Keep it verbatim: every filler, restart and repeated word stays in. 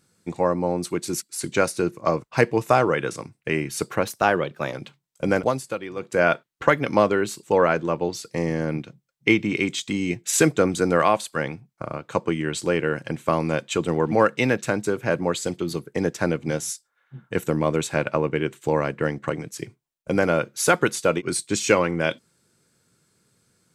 hormones, which is suggestive of hypothyroidism, a suppressed thyroid gland. And then one study looked at pregnant mothers' fluoride levels and A D H D symptoms in their offspring uh, a couple years later and found that children were more inattentive, had more symptoms of inattentiveness if their mothers had elevated fluoride during pregnancy. And then a separate study was just showing that